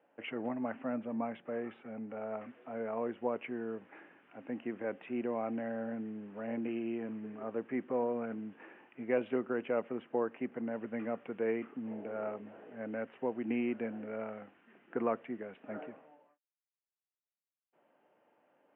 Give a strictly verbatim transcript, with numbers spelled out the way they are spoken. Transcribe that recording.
Actually, one of my friends on MySpace, and uh, I always watch your, I think you've had Tito on there and Randy and other people, and you guys do a great job for the sport, keeping everything up to date, and um, and that's what we need, and uh, good luck to you guys. Thank you.